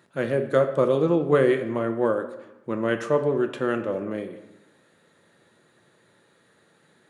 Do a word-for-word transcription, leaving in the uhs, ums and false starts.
I had got but a little way in my work when my trouble returned on me.